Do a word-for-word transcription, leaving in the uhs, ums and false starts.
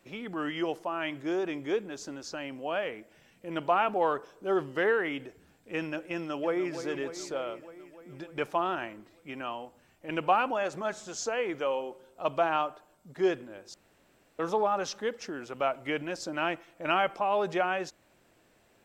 Hebrew, you'll find good and goodness in the same way. In the Bible, they're varied in the, in the ways that it's uh, d- defined, you know. And the Bible has much to say, though, about goodness. There's a lot of scriptures about goodness, and I and I apologize